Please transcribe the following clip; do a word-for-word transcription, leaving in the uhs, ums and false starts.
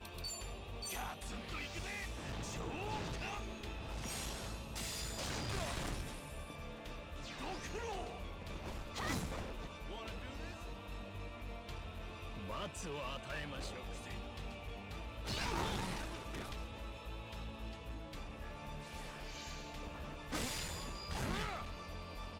ガツンといくぜ召喚ドクロ罰を与えましょう。